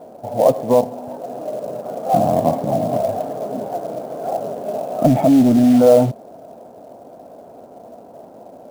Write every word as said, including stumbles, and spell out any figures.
الله أكبر. الحمد لله.